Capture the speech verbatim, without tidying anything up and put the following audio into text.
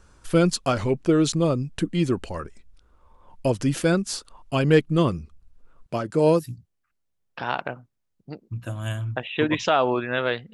Offense I hope there is none to either party. Of defense I make none. By God. Cara, então é. Tá cheio de saúde, né, velho?